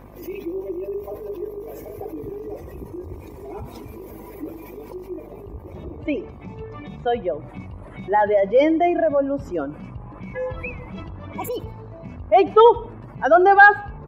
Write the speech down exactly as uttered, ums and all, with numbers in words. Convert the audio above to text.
Sí, yo venía de parte de Sí, soy yo, la de Allende y Revolución. ¡Hey, tú! ¿A dónde vas?